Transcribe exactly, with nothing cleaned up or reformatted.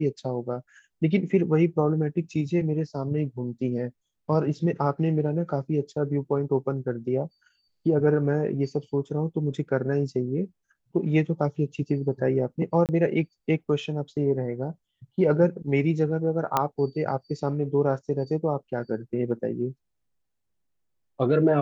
काफी अच्छा होगा। लेकिन फिर वही प्रॉब्लमेटिक चीजें मेरे सामने ही घूमती हैं। और इसमें आपने मेरा ना काफी अच्छा व्यू पॉइंट ओपन कर दिया कि अगर मैं ये सब सोच रहा हूँ तो मुझे करना ही चाहिए। तो ये तो काफी अच्छी चीज बताई आपने। और मेरा एक एक क्वेश्चन आपसे ये रहेगा कि अगर मेरी जगह पे अगर आप होते, आपके सामने दो रास्ते रहते, तो आप क्या करते हैं, ये बताइए। अगर मैं